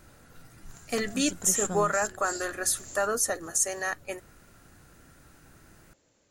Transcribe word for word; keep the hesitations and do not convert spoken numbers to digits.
El bit se borra cuando el resultado se almacena en